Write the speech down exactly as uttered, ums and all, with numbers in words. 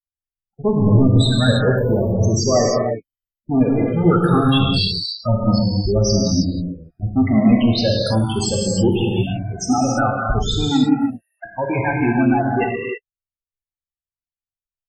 What we want to describe both is like, you know, if you were conscious of these blessings, I think I make yourself conscious of the gift you have. It's not about pursuing, I'll be happy when I get it.